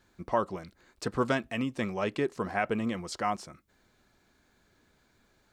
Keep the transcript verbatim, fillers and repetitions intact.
in Parkland to prevent anything like it from happening in Wisconsin.